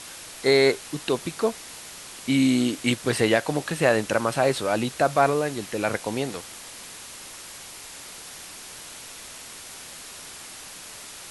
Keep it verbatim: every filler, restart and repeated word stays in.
eh, utópico. Y, y pues ella como que se adentra más a eso. Alita Battle Angel, te la recomiendo.